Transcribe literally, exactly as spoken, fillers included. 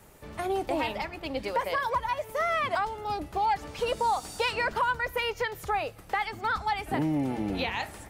Anything. It has everything to do with it. That's not what I said. Oh my gosh, people, get your conversation straight. That is not what I said. Ooh. Yes.